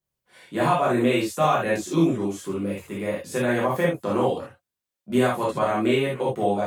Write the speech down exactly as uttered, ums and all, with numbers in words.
Jag har varit med i stadens ungdomsfullmäktige sedan jag var femton år. Vi har fått vara med och påverka